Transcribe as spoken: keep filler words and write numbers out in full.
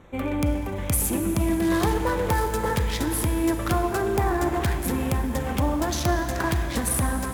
Сен мені армандама, жан сүйіп қалғанда да зиянды болашаққа жасама.